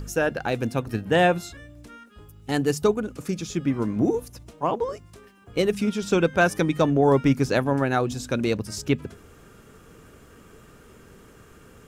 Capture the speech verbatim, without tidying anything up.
said, I've been talking to the devs, and this token feature should be removed, probably, in the future, so the pass can become more O P, because everyone right now is just going to be able to skip the